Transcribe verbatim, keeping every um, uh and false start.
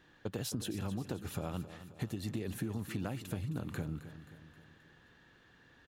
stattdessen zu ihrer Mutter gefahren, hätte sie die Entführung vielleicht verhindern können.